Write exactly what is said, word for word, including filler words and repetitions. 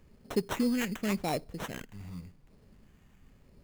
to two hundred twenty-five percent. Mm-hmm.